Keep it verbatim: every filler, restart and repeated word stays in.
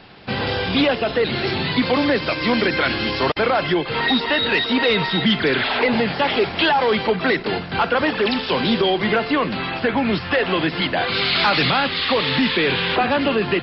Vía satélite y por una estación retransmisora de radio, usted recibe en su beeper el mensaje claro y completo a través de un sonido o vibración, según usted lo decida. Además, con beeper, pagando desde